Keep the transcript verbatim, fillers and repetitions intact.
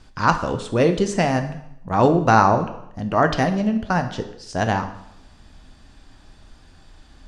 Athos waved his hand, Raoul bowed, and D'Artagnan and Planchet set out.